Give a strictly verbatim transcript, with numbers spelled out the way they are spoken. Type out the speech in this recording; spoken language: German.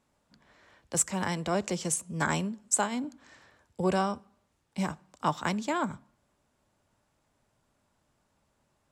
Das kann ein deutliches Nein sein oder ja, auch ein Ja.